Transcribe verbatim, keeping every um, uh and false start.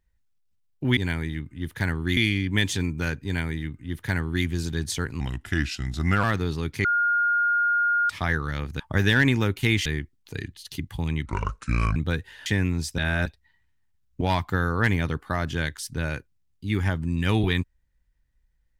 we, you know, you, you've kind of re mentioned that, you know, you, you've kind of revisited certain locations, and there are those locations higher of that. Are there any locations they, they just keep pulling you back in, but that Walker or any other projects that you have no interest